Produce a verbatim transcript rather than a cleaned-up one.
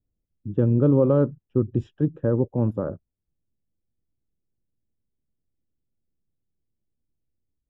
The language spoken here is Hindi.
जंगल वाला जो डिस्ट्रिक्ट है वो कौन सा है?